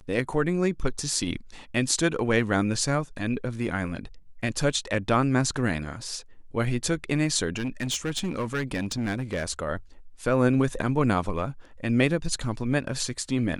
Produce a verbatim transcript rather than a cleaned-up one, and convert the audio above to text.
They accordingly put to sea, and stood away round the south end of the island, and touched at Don Mascarenas, where he took in a surgeon, and stretching over again to Madagascar, fell in with Ambonavoula, and made up his complement of sixty men.